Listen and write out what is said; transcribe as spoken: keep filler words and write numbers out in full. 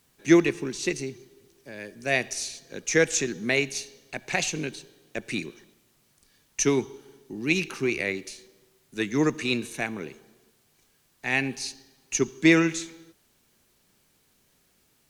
beautiful city uh, that uh, Churchill made a passionate appeal to recreate the European family and to build